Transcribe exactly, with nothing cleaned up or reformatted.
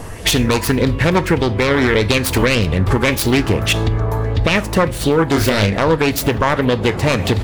makes an impenetrable barrier against rain and prevents leakage. Bathtub floor design elevates the bottom of the tent to